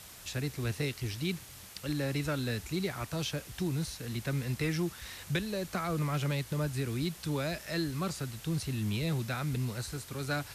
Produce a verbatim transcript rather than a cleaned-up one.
شريط الوثائقي جديد رضا التليلي عطاش تونس اللي تم إنتاجه بالتعاون مع جمعية نوماد زيرويت والمرصد التونسي للمياه ودعم من مؤسسة روزا